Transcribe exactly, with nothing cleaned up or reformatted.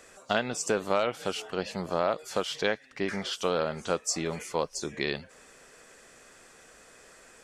Eines der Wahlversprechen war, verstärkt gegen Steuerhinterziehung vorzugehen.